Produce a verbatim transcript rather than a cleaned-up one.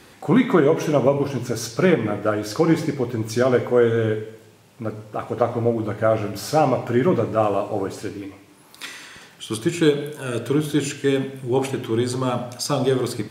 Koliko je opština Babušnica spremna da iskoristi potencijale koje je, ako tako mogu da kažem, sama priroda dala ovoj sredini? Što se tiče turističke, uopšte turizma, sam geografski